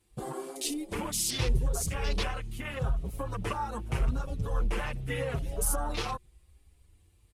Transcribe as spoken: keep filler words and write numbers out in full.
Keep pushing, like I ain't gotta care. I'm from the bottom, I'm never going back there. It's only